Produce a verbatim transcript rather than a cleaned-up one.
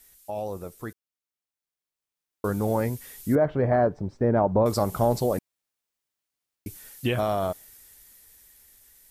all of the freaking were annoying. You actually had some standout bugs on console. And yeah. Uh,